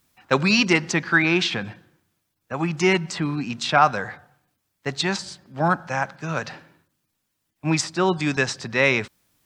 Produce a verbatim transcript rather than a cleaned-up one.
that we did to creation, that we did to each other, that just weren't that good. And we still do this today.